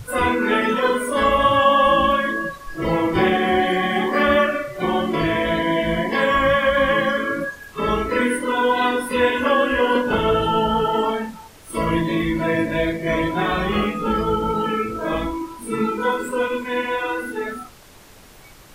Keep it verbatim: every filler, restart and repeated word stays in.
Sangre yo soy, con él, con él, con Cristo al cielo yo voy. Soy libre de pena y culpa, su gozo me hace